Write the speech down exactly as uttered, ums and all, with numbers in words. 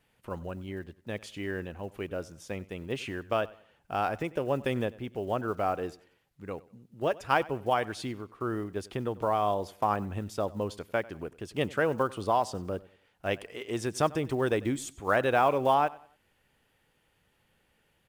from one year to next year, and then hopefully it does the same thing this year. But uh, I think the one thing that people wonder about is, you know, what type of wide receiver crew does Kendall Briles find himself most effective with? Because, again, Treylon Burks was awesome, but, like, is it something to where they do spread it out a lot?